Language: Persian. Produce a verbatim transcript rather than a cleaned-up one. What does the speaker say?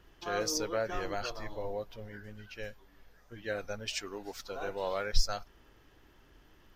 چه حس بدیه وقتی باباتو میبینی که رو گردنش چروک افتاده، باورش سخت